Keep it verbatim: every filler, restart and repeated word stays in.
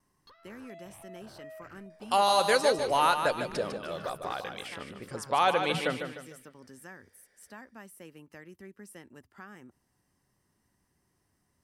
They're your destination for unbeatable. Uh, there's a lot that we don't know about Biodemistrum because Biodemistrum irresistible desserts. Start by saving thirty-three percent with Prime.